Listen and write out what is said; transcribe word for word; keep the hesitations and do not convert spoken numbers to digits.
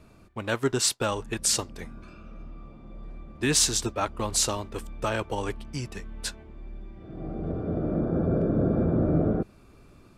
whenever the spell hits something. This is the background sound of Diabolic Edict.